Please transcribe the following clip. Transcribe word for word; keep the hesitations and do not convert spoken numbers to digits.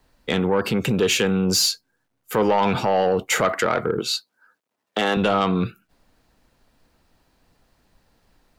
and working conditions for long haul truck drivers. And um,